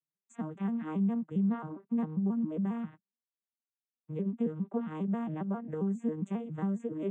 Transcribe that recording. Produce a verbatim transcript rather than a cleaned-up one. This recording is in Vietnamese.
sáu tháng hai năm Quý Mão năm bốn mươi ba. Những tướng của Hải Ba là bọn Đỗ Dương chạy vào giữ